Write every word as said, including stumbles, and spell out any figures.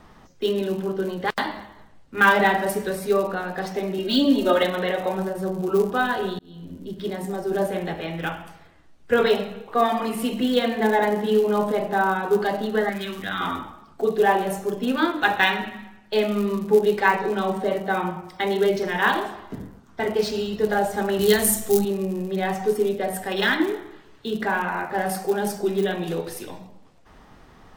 tingui l'oportunitat, malgrat la situació que, que estem vivint, i veurem a veure com es desenvolupa i, i quines mesures hem de prendre. Però bé, com a municipi hem de garantir una oferta educativa de lleure cultural i esportiva, per tant, hem publicat una oferta a nivell general perquè així totes les famílies puguin mirar les possibilitats que hi ha i que cadascuna esculli la millor opció.